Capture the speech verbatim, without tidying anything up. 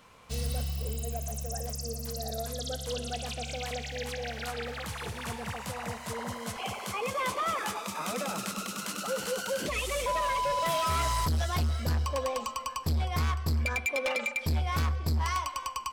बाप को भेज, बाप को भेज।